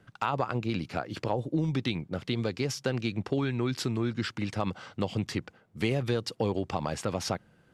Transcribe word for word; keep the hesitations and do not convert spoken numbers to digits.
Aber Angelika, ich brauche unbedingt, nachdem wir gestern gegen Polen null zu null gespielt haben, noch einen Tipp. Wer wird Europameister? Was sagt